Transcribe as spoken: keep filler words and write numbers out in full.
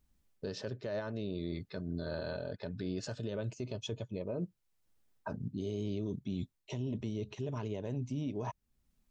شركة يعني كان آه، كان بيسافر اليابان كتير، كان في شركة في اليابان. بي- بيتكلم بيتكلم على اليابان دي